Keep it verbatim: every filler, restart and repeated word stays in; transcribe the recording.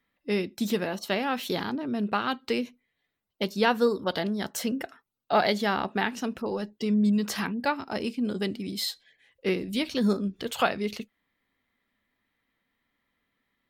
Øh, de kan være svære at fjerne, men bare det, at jeg ved, hvordan jeg tænker, og at jeg er opmærksom på, at det er mine tanker, og ikke nødvendigvis øh, virkeligheden, det tror jeg virkelig.